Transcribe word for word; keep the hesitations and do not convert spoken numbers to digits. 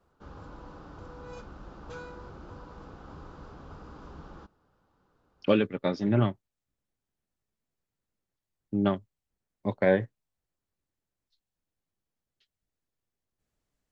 Olha, por acaso ainda não. Não. Ok.